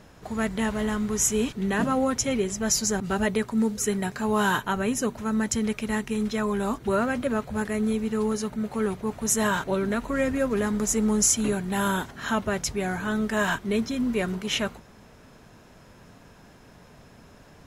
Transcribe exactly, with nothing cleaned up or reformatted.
kubadde abalambuzi n'aba wooteri ezibasuza babadde ku Mubze Nakawa abayizi okuva mu matendekero ag'enjawulo bwe babadde bakubaganya ebirowoozo ku mukolo ogw'okuza olunaku lw'ebyobulambuzi mu nsi yonna. Herbert Byarhanga ne Jean Byamugisha